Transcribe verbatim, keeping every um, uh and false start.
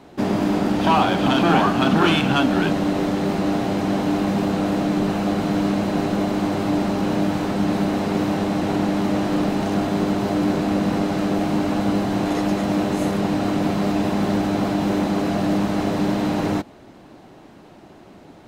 five hundred, three hundred.